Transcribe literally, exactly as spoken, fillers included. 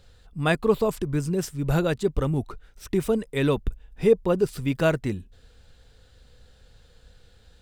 Microsoft business विभागाचे प्रमुख Stephen elope हे पद स्वीकारतील.